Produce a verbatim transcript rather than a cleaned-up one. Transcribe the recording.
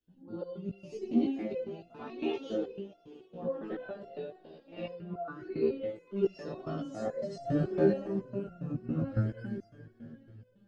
will be significantly financially more productive and more creative. So, I'm sorry.